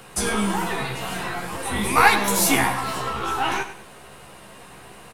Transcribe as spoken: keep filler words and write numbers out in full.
Mic check!